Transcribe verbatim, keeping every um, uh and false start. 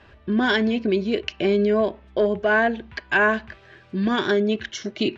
ma anyek mi yik enyo obal kak ma anyek chuki